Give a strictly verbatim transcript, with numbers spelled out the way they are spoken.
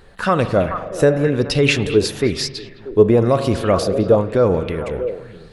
Connachar, send the invitation to his feast. Will be unlucky for us if we don't go, O Deirdre.